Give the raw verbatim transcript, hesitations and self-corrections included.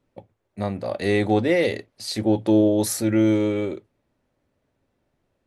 なんだ、英語で仕事をする